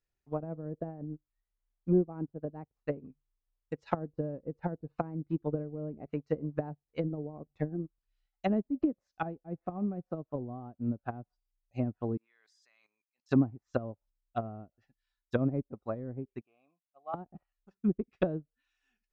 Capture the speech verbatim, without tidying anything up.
whatever, then move on to the next thing. It's hard to it's hard to find people that are willing, I think, to invest in the long term. And I think it's I, I found myself a lot in the past handful of years saying to myself, uh, don't hate the player, hate the game a lot. Because